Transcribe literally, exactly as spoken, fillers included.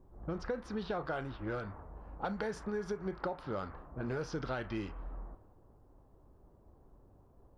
Sonst kannst du mich auch gar nicht hören. Am besten ist es mit Kopfhörern, dann hörst du drei D.